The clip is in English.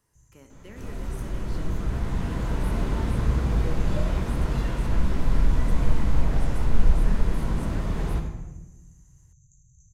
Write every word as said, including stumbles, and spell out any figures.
They're your